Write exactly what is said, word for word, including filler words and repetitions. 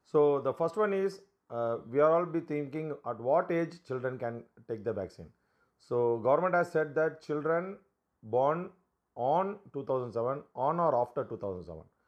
So the first one is uh, we are all be thinking at what age children can take the vaccine. So government has said that children born on two thousand seven, on or after two thousand seven.